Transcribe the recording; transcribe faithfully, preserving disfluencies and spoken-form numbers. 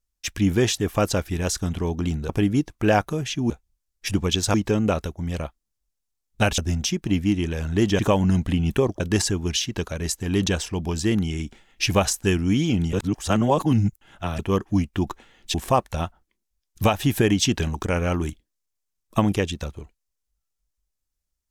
și privește fața firească într-o oglindă. A privit, pleacă și uită. Și după ce s-a uită îndată cum era. Dar adânci privirile în legea ca un împlinitor cu desăvârșită care este legea slobozeniei și va stărui în el lucru să nu un ator uituc, ci cu fapta va fi fericit în lucrarea lui. Am încheiat citatul.